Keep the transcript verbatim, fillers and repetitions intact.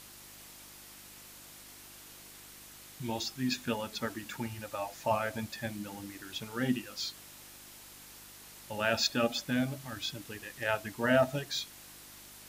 Most of these fillets are between about five and ten millimeters in radius. The last steps then are simply to add the graphics,